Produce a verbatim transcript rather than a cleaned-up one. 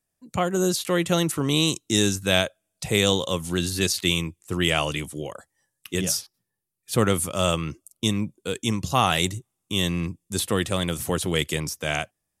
part of the storytelling for me is that tale of resisting the reality of war. It's yeah. sort of um, in uh, implied in the storytelling of The Force Awakens that